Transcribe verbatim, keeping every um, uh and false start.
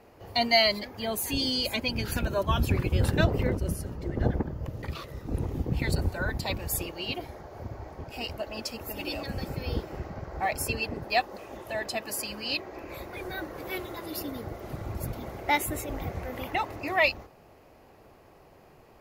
And then you'll see, I think in some of the lobster videos, oh, here's, let's do another one. Here's a third type of seaweed. Hey, let me take the seaweed video. Number three. All right, seaweed, yep, third type of seaweed. Wait, Mom, I found another seaweed. That's the same type, Ruby. Nope, you're right.